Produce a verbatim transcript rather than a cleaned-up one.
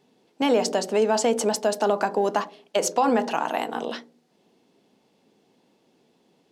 neljästoista seitsemästoista lokakuuta Espoon Metro-areenalla.